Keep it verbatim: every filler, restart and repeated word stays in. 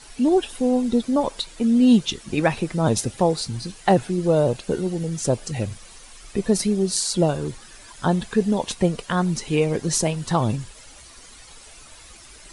Lord Fawn did not immediately recognise the falseness of every word that the woman said to him, because he was slow, and could not think and hear at the same time.